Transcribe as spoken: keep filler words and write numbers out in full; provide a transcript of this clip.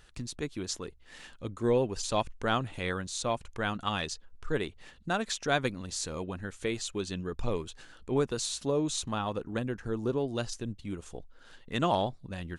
conspicuously. A girl with soft brown hair and soft brown eyes, pretty, not extravagantly so when her face was in repose, but with a slow smile that rendered her little less than beautiful. In all, Lanyard